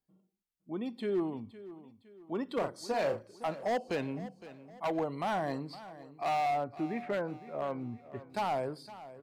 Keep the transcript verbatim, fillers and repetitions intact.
We need to we need to accept and open our minds uh, to different um, styles